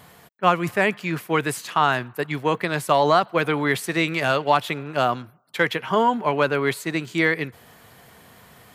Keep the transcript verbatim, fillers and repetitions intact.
God, we thank you for this time that you've woken us all up, whether we're sitting uh, watching um, church at home or whether we're sitting here in